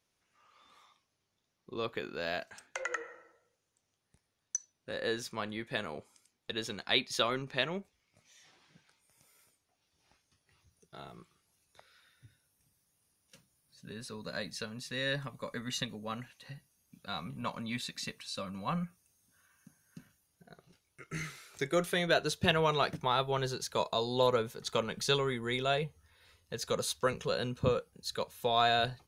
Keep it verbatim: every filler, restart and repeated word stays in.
Look at that. That is my new panel. It is an eight zone panel. Um, so there's all the eight zones there. I've got every single one um, not in use except zone one. Um, the good thing about this panel, unlike my other one, is it's got a lot of, it's got an auxiliary relay, it's got a sprinkler input, it's got fire,